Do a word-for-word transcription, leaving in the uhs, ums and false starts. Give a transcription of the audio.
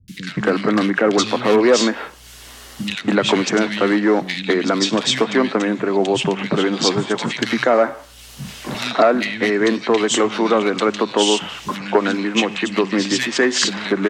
del Pleno Amical el pasado viernes, y la Comisión Estavillo, eh, la misma situación, también entregó votos previendo su ausencia justificada al evento de clausura del reto Todos con el mismo Chip dos mil dieciséis, que se